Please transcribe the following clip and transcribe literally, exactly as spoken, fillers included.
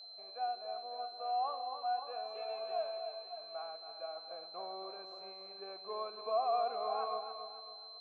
دیدن موسی آمده مقدم نور رسیده گل بارو